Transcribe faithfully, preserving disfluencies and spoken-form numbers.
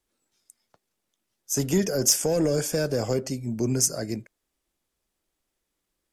Sie gilt als Vorläufer der heutigen Bundesagentur.